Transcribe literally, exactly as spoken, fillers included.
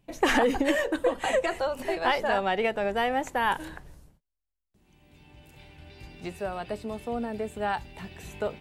はい、どうもありがとうございました。はい、どうもありがとうございました。実は私もそうなんですが、託すと